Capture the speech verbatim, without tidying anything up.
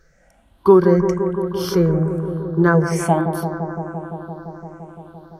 Gwryd, lliw, nawddsant.